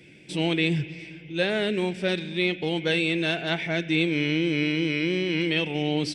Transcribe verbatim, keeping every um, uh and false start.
رسله لا نفرق بين أحد من رسله